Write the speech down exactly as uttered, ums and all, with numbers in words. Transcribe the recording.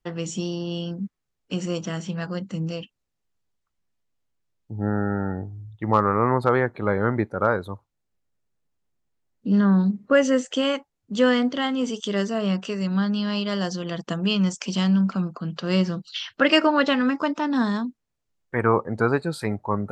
Tal vez sí es ella, sí me hago entender. Mm, y Manuela no sabía que la iba a invitar a eso. No, pues es que yo de entrada ni siquiera sabía que ese man iba a ir a la Solar también, es que ella nunca me contó eso, porque como ya no me cuenta nada, Pero entonces ellos se encontraron